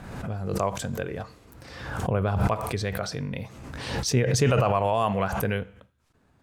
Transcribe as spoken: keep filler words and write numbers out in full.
vähän tota oksentelin ja oli vähän pakki sekaisin, niin sillä tavalla on aamu lähtenyt